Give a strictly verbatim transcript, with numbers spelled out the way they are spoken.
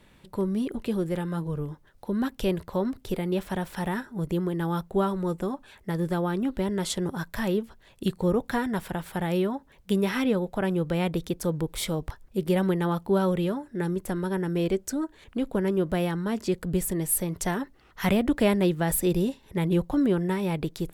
ikũmi ũkĩhũthĩra magũrũ. Kuma Kencom, kĩrania barabara, gũthiĩ mwena waku wa ũmotho, na thutha wa nyũmba ya National Archive, ikũrũka na barabara ĩyo, nginya harĩa ũgũkora nyũmba yandĩkĩtwo bookshop. Ingĩra mwena waku wa ũrĩo, na mita magana merĩ tu, nĩ ũkuona nyũmba ya Magic Business Center, harĩa nduka ya Naivas ĩrĩ, na nĩ ũkũmĩona yandĩkĩtwo